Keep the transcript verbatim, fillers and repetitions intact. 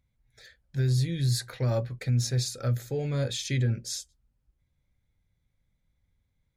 The Zoos Club consists of former students.